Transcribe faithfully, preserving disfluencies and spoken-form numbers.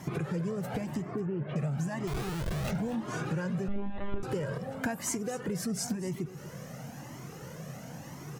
проходила в пятницу вечером в зале «Дом Рандеву». Как всегда, присутствовали офицеры.